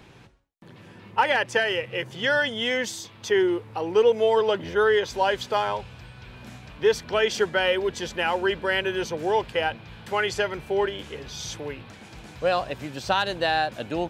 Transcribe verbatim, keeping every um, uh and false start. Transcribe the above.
I gotta tell you, if you're used to a little more luxurious lifestyle, this Glacier Bay, which is now rebranded as a World Cat, twenty-seven forty is sweet. Well, if you've decided that a dual